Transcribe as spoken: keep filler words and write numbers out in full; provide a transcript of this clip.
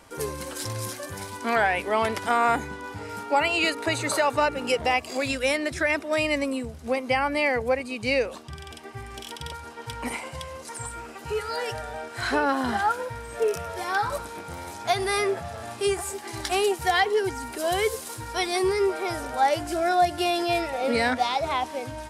All right, Rowan. Uh, why don't you just push yourself up and get back? Were you in the trampoline and then you went down there, or what did you do? He like he fell, he fell, and then he's and he thought he was good, but then, then his legs were like getting in, and yeah. that happened.